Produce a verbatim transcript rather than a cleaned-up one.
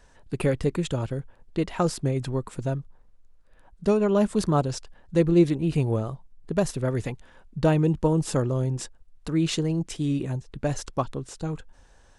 The caretaker's daughter did housemaid's work for them. Though their life was modest, they believed in eating well, the best of everything, diamond-bone sirloins, three-shilling tea, and the best bottled stout.